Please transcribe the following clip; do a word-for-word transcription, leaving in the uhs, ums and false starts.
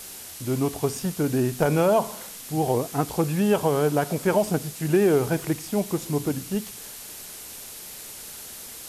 de notre site des tanneurs pour introduire la conférence intitulée « Réflexion cosmopolitique ».